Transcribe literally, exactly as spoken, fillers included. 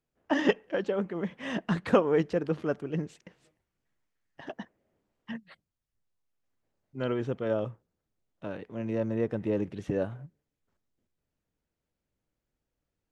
Yo, chavo, que me acabo de echar dos flatulencias. No lo hubiese pegado. Ay, una unidad de medida cantidad de electricidad.